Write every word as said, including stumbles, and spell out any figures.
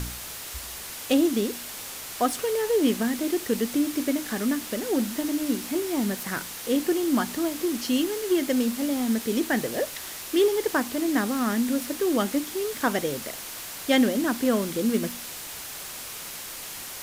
එහිදී ඔස්ට්‍රේලියාවේ විවාදයට තුඩු දී තිබෙන කරුණක් වන උද්ගමනයේ ඉහළ යෑම සහ ඒ තුලින් මතුව ඇති ජීවන වියදම ඉහළ යෑම පිළිබඳව මීළඟට පත්වන නව ආණ්ඩුව සතු වගකීම් කවරේද යනුවෙන් අපි ඔවුන්ගෙන් විමසමු.